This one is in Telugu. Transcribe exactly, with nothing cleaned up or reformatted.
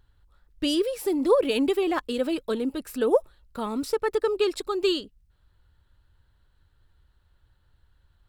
పీవీ సింధు రెండువేల ఇరవై ఒలింపిక్స్లో కాంస్య పతకం గెలుచుకుంది.